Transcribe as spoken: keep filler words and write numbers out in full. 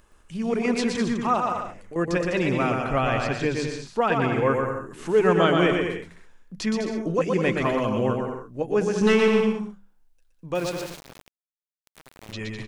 he would answer to hi, or to any loud cry such as fry me or fritter my wig, to what you may call him, or what was his name? But